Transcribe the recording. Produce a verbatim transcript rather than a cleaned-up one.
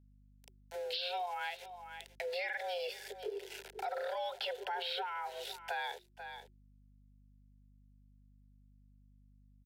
Джой, вернись. Руки, пожалуйста.